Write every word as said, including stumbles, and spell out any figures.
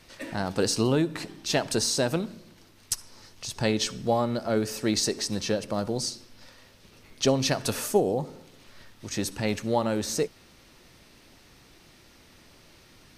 Uh, but it's Luke chapter seven, which is page one oh three six in the church Bibles. John chapter four, which is page one oh six.